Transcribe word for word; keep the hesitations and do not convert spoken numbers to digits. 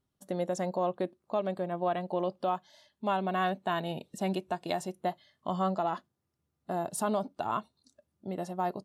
mitä sen kolmenkymmenen vuoden kuluttua maailma näyttää, niin senkin takia sitten on hankala ö, sanottaa, mitä se vaikuttaa